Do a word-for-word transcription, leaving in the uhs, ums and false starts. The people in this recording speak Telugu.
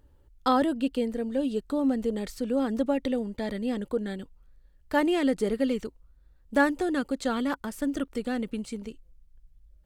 ఆరోగ్య కేంద్రంలో ఎక్కువ మంది నర్సులు అందుబాటులో ఉంటారని అనుకున్నాను, కానీ అలా జరగలేదు, దాంతో నాకు చాలా అసంతృప్తిగా అనిపించింది.